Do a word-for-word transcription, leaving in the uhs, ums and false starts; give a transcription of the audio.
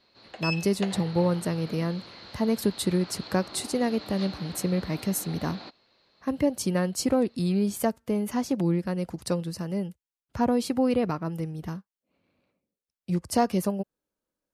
남재준 정보원장에 대한 탄핵소추를 즉각 추진하겠다는 방침을 밝혔습니다. 한편 지난 칠월 이일 시작된 사십오 일간의 국정조사는 팔월 십오일에 마감됩니다. 육 차 개성